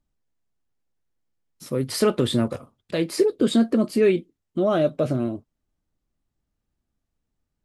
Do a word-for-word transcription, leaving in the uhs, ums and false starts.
そう、いちスロット失うから。だからいちスロット失っても強いのは、やっぱその、